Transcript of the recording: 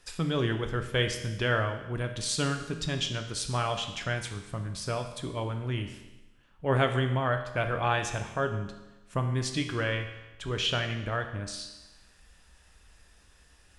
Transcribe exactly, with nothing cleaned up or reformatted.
familiar with her face than Darrow would have discerned the tension of the smile she transferred from himself to Owen Leith, or have remarked that her eyes had hardened from misty gray to a shining darkness.